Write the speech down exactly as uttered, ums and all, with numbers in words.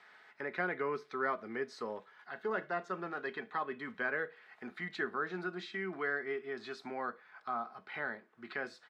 and it kind of goes throughout the midsole. I feel like that's something that they can probably do better in future versions of the shoe, where it is just more uh, apparent, because